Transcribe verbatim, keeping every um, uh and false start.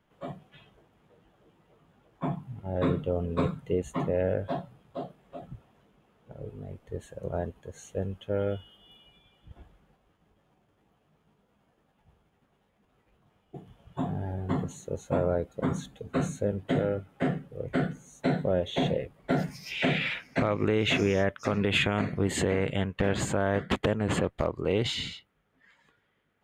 I don't need this there. I'll make this align to the center. And the social icons to the center with square shape. Publish, we add condition, we say enter site, then we say publish.